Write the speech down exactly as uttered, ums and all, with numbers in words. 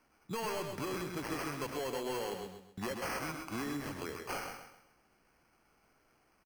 nor a brilliant position before the world, yet he is rich.